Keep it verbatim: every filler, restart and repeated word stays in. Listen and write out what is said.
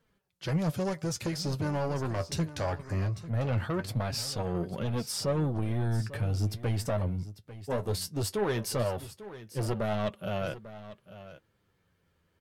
Jamie, I feel like this case has been all over my TikTok, man. Man, it hurts my soul, and it's so weird because it's based on a... Well, the, the story itself is about... Uh,